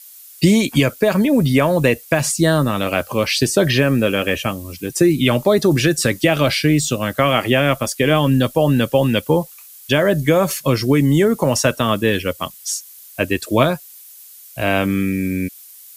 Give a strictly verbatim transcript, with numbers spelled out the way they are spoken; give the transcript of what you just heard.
Puis, il a permis aux lions d'être patients dans leur approche. C'est ça que j'aime de leur échange. Là. Ils n'ont pas été obligés de se garrocher sur un corps arrière parce que là, on n'a pas, on n'a pas, on n'a pas. Jared Goff a joué mieux qu'on s'attendait, je pense, à Détroit. Euh,